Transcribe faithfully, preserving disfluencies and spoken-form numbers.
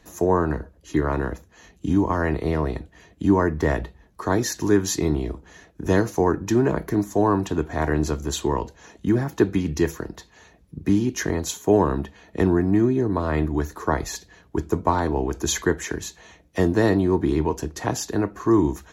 foreigner here on earth. You are an alien. You are dead. Christ lives in you. Therefore, do not conform to the patterns of this world. You have to be different. Be transformed and renew your mind with Christ, with the Bible, with the scriptures. And then you will be able to test and approve